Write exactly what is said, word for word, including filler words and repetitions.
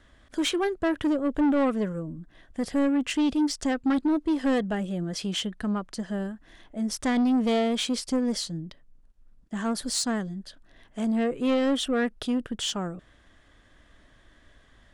though she went back to the open door of the room, that her retreating step might not be heard by him as he should come up to her, and standing there she still listened. The house was silent, and her ears were acute with sorrow.